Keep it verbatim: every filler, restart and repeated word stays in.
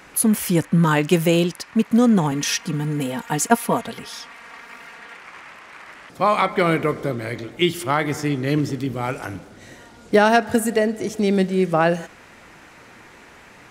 zum vierten Mal gewählt, mit nur neun Stimmen mehr als erforderlich. Frau Abgeordnete Doktor Merkel, ich frage Sie, nehmen Sie die Wahl an? Ja, Herr Präsident, ich nehme die Wahl